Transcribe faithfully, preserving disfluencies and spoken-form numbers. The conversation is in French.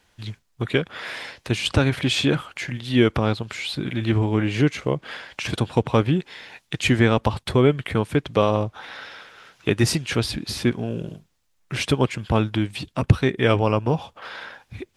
lis. Ok? T'as juste à réfléchir. Tu lis, euh, par exemple, je sais, les livres religieux, tu vois. Tu fais ton propre avis et tu verras par toi-même qu'en fait, bah, il y a des signes, tu vois. C'est, c'est- on... Justement, tu me parles de vie après et avant la mort.